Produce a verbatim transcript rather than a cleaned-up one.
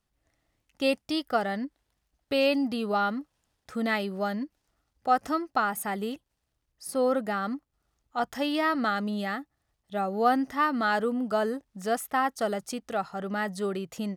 Kettikaran, pain Deivam, Thunaivan, पथमपासाली, Sorgam, Athaiya Mamiya र वन्धा मारुमगल जस्ता चलचित्रहरूमा जोडी थिइन्।